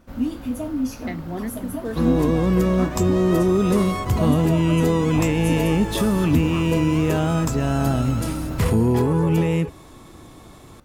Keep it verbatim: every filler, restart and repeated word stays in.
And one of the first ফুলে কল্লোলে চলিয়া যায় ফুলে